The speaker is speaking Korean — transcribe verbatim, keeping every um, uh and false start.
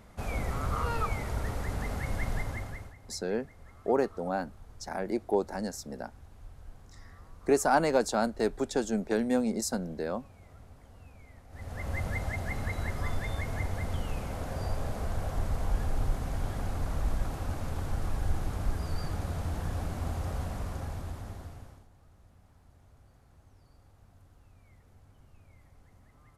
옷을 오랫동안 잘 입고 다녔습니다. 그래서 아내가 저한테 붙여준 별명이 있었는데요.